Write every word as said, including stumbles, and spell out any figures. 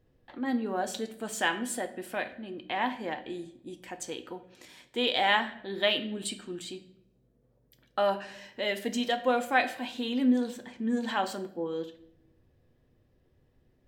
Man jo også lidt, hvor sammensat befolkningen er her i, i Karthago. Det er ren multikulti. Og øh, fordi der bor jo folk fra hele middel, Middelhavsområdet.